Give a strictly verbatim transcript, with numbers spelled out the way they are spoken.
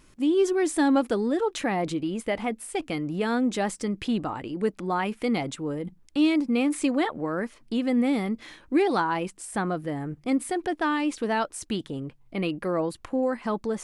These were some of the little tragedies that had sickened young Justin Peabody with life in Edgewood, and Nancy Wentworth, even then, realized some of them and sympathized without speaking in a girl's poor, helpless